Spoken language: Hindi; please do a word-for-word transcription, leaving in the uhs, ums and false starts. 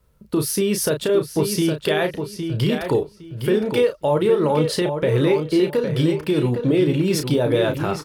तुस्सी सच अ पुस्सीकैट गीत को फिल्म के ऑडियो लॉन्च से पहले एकल गीत के रूप में रिलीज किया गया था।